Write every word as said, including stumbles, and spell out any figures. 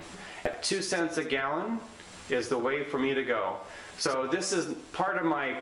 At two cents a gallon is the way for me to go. So this is part of my